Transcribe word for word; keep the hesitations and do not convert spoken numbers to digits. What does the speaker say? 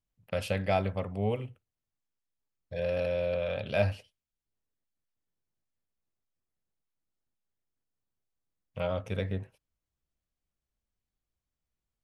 بشجع ليفربول. آه الاهلي. اه كده كده.